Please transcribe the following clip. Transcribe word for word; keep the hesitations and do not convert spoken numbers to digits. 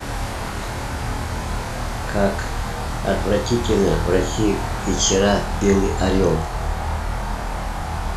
Как отвратительно в России вечера Белый орел.